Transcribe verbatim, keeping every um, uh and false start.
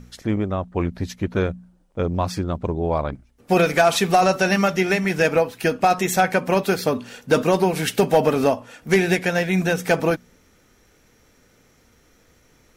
шливи на политичките маси на проговарање. Поред Гаши, владата нема дилеми да Европскиот пат и сака процесот да продолжи што побрзо. Вели дека на еден денска број